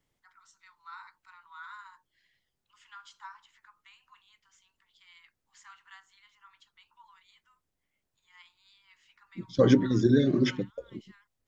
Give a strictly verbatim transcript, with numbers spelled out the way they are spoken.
dá pra você ver o Lago Paranoá. No final de tarde fica bem bonito, assim, porque o céu de Brasília geralmente é bem colorido, e aí fica meio O Sol de rosa, Brasília é um meio espetáculo. laranja.